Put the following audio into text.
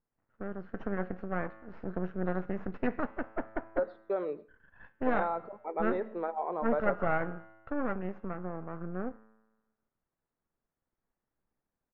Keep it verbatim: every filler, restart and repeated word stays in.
Ja, das wird schon wieder viel zu weit. Das ist, glaube ich, schon wieder das nächste Thema. Das stimmt. Ja, ja, guck mal, beim ne? nächsten Mal auch noch weiter. Ich wollte gerade sagen, können wir beim nächsten Mal so machen, ne?